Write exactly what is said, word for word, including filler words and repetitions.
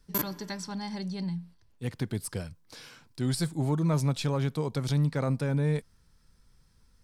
pro ty takzvané hrdiny. Jak typické. Ty už jsi v úvodu naznačila, že to otevření karantény